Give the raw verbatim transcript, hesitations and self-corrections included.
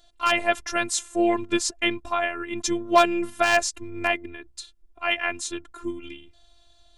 I have transformed this empire into one vast magnet, I answered coolly.